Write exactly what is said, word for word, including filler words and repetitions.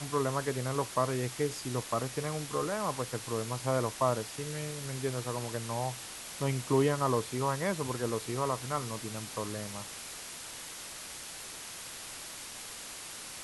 un problema que tienen los padres y es que si los padres tienen un problema, pues que el problema sea de los padres. Sí me, me entiendo, o sea, como que no, no incluyan a los hijos en eso, porque los hijos a la final no tienen problemas.